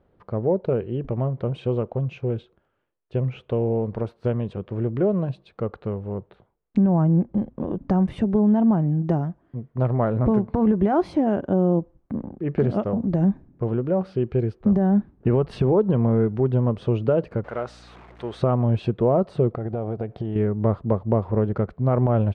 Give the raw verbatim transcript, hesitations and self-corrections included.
в кого-то, и, по-моему, там все закончилось тем, что он просто заметил эту влюбленность как-то вот. Ну, они, там все было нормально, да. Нормально. По- ты... Повлюблялся. Э- и перестал. Э- да. Повлюблялся и перестал. Да. И вот сегодня мы будем обсуждать как раз ту самую ситуацию, когда вы такие бах-бах-бах, вроде как нормально